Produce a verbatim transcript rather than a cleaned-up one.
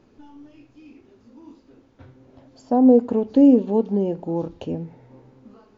самые крутые водные горки